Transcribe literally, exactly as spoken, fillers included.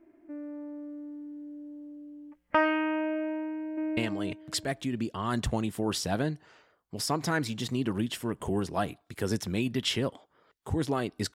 Family expect you to be on twenty-four seven? Well, sometimes you just need to reach for a Coors Light because it's made to chill. Coors Light is